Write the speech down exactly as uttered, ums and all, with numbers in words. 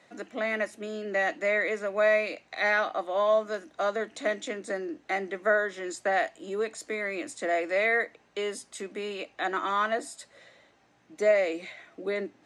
The planets mean that there is a way out of all the other tensions and, and diversions that you experience today. There is to be an honest day when